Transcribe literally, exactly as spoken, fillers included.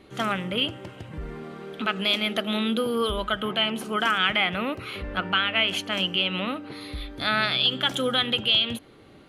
ఇస్తామండి. బట్ నేను ఇంతకుముందు ఒక టూ టైమ్స్ కూడా ఆడాను, నాకు బాగా ఇష్టం ఈ గేము. ఇంకా చూడండి గేమ్స్